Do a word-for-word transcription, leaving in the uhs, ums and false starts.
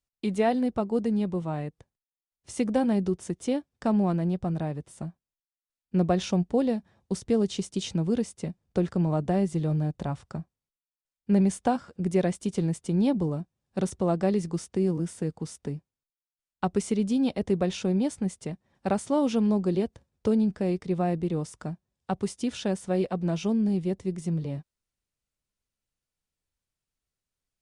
Идеальной погоды не бывает. Всегда найдутся те, кому она не понравится. На большом поле успела частично вырасти только молодая зеленая травка. На местах, где растительности не было, располагались густые лысые кусты. А посередине этой большой местности росла уже много лет тоненькая и кривая березка, опустившая свои обнаженные ветви к земле.